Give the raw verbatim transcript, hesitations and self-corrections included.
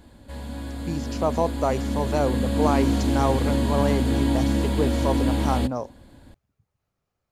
Bydd trafodaeth o fewn y blaid nawr yn ngweleni beth ddigwyddodd yn y panel.